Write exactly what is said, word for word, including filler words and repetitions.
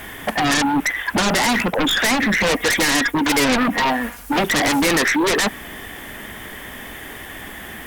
Um, we hadden eigenlijk ons vijfenveertigjarig jubileum uh, moeten en willen vieren.